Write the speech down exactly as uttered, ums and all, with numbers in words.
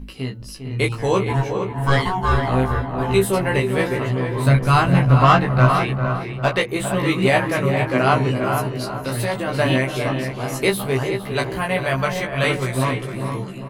kids. एक ਹੋਰ ਉੱਨੀ ਸੌ ਨੜਿਨਵੇਂ ਵਿੱਚ ਸਰਕਾਰ ਨੇ ਦਬਾ ਦਿੱਤਾ ਸੀ ਅਤੇ ਇਸ ਨੂੰ ਵੀ ਗੈਰ ਕਾਨੂੰਨੀ ਕਰਾਰ ਦਿੱਤਾ। ਦੱਸਿਆ ਜਾਂਦਾ ਹੈ ਕਿ ਇਸ ਵਿੱਚ ਲੱਖਾਂ ਨੇ ਮੈਂਬਰਸ਼ਿਪ ਲਈ ਹੋਈ ਸੀ।